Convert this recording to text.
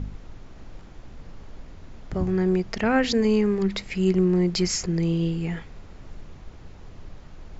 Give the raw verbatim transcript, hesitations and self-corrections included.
полнометражные мультфильмы диснея